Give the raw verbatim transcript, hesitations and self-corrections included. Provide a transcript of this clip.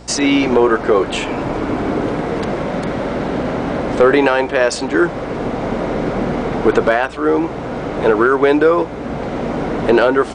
C motor coach, thirty-nine passenger, with a bathroom and a rear window and under